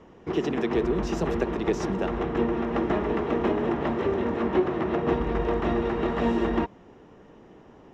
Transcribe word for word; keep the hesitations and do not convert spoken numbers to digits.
계진님들께도 시선 부탁드리겠습니다.